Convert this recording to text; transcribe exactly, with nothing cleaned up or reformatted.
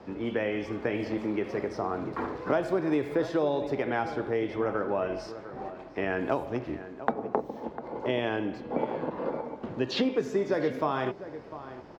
and eBays and things you can get tickets on. But I just went to the official Ticketmaster page, whatever it was, and oh, thank you. And the cheapest seats I could find